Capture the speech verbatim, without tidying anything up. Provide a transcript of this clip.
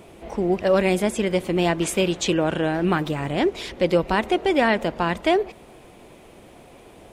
cu organizațiile de femei a bisericilor maghiare, pe de o parte, pe de altă parte,